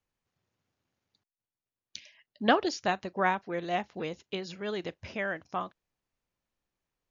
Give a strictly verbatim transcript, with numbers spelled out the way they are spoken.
Notice that the graph we're left with is really the parent function.